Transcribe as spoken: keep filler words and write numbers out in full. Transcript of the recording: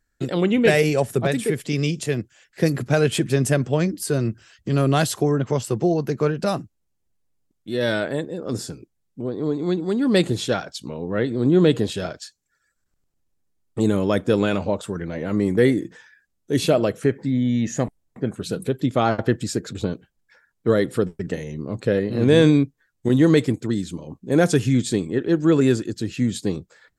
And when you make Bay off the bench fifteen each, and Clint Capella chipped in ten points, and you know, nice scoring across the board, they got it done. Yeah, and, and listen, when when when you're making shots, Mo, right? When you're making shots, you know, like the Atlanta Hawks were tonight. I mean, they they shot like fifty something percent, fifty-five, fifty-six percent, right, for the game. Okay, mm-hmm. And then when you're making threes, Mo, and that's a huge thing. It it really is. It's a huge thing.